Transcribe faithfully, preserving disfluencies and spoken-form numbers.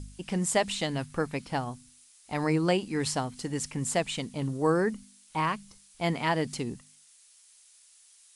a conception of perfect health, and relate yourself to this conception in word, act, and attitude.